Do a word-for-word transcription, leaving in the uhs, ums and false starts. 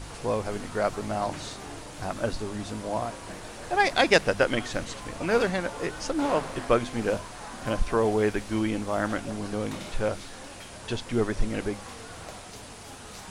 flow, having to grab the mouse um, as the reason why. And I, I get that. That makes sense to me. On the other hand, it, somehow it bugs me to kind of throw away the G U I environment and windowing to just do everything in a big